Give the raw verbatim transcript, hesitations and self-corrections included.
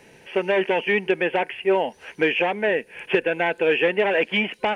Personnel dans une de mes actions, mais jamais. C'est un intérêt général et qui se passe